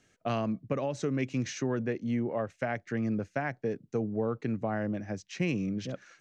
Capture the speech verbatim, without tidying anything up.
Um, but also making sure that you are factoring in the fact that the work environment has changed. Yep.